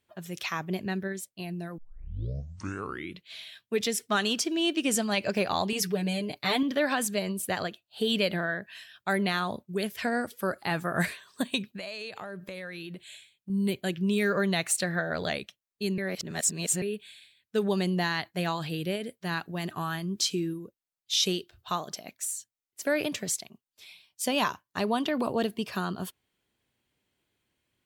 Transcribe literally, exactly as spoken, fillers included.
of the cabinet members and they're married, which is funny to me because I'm like, okay, all these women and their husbands that like hated her are now with her forever. Like they are buried ne- like near or next to her, like in their intimacy. The woman that they all hated that went on to shape politics. It's very interesting. So yeah, I wonder what would have become of